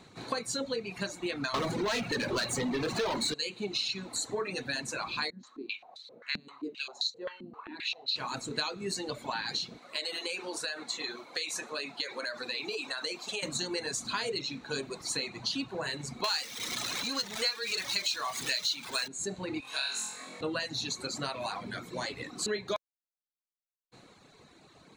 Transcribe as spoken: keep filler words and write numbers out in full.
Quite simply because of the amount of light that it lets into the film. So they can shoot sporting events at a higher speed and get those still action shots without using a flash, and it enables them to basically get whatever they need. Now, they can't zoom in as tight as you could with, say, the cheap lens, but you would never get a picture off of that cheap lens simply because the lens just does not allow enough light in. So regardless